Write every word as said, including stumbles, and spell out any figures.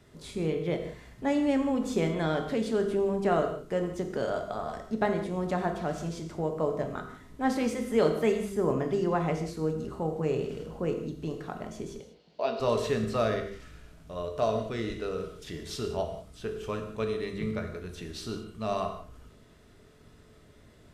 确认。那因为目前呢，退休的军公教跟这个呃一般的军公教它调薪是脱钩的嘛，那所以是只有这一次我们例外，还是说以后会会一并考量？谢谢。按照现在呃大安会议的解释哈，关关于年金改革的解释，那